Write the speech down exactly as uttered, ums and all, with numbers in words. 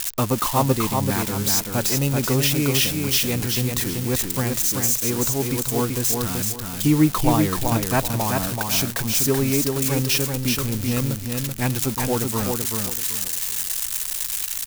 of accommodating, of accommodating matters, matters, but in a but negotiation in a which he entered into with Francis, Francis a little before this time, time, he required, he required that that monarch, that monarch should conciliate, should conciliate friendship, friendship between him and the court of Rome.